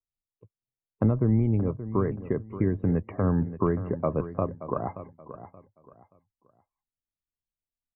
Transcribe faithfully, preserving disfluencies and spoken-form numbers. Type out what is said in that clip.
Another meaning of bridge appears in the term bridge of a subgraph.